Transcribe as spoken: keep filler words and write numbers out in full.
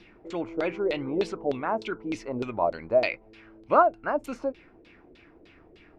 treasure and municipal masterpiece into the modern day. But that's the